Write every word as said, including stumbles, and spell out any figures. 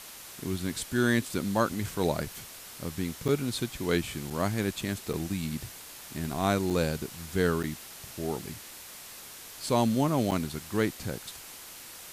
It was an experience that marked me for life, of being put in a situation where I had a chance to lead, and I led very poorly. Psalm one oh one is a great text.